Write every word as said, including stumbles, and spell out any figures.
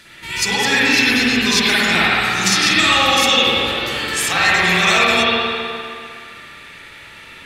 総勢にじゅうににんの刺客が牛島を襲う。最後に笑うのは